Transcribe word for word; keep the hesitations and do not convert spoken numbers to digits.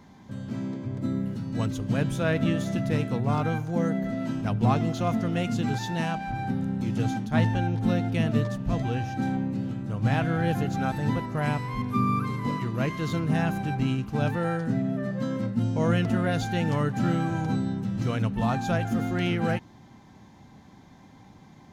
Once a website used to take a lot of work. Now blogging software makes it a snap. You just type and click and it's published, no matter if it's nothing but crap. What you write doesn't have to be clever or interesting or true. Join a blog site for free right